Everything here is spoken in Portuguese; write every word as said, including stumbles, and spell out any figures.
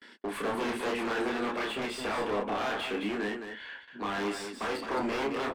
O frango ele fede mais ali na parte inicial do abate ali, né? Mas mais pro meio pra